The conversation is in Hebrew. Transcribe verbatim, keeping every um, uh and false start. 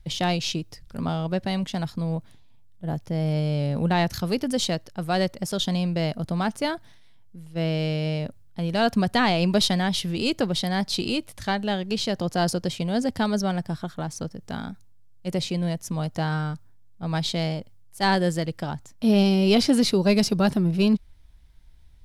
בשעה אישית. כלומר, הרבה פעמים כשאנחנו, יודעת, אולי את חווית את זה, שאת עבדת עשר שנים באוטומציה, ואני לא יודעת מתי, האם בשנה השביעית או בשנה התשיעית, התחלת להרגיש שאת רוצה לעשות את השינוי הזה, כמה זמן לקח לך לעשות את, ה, את השינוי עצמו, את ה, ממש צעד הזה לקראת? יש איזשהו רגע שבו אתה מבין,